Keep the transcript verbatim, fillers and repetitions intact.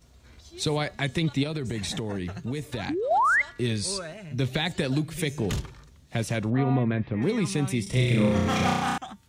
So I, I think the other big story with that is the fact that Luke Fickell has had real momentum really since he's taken over.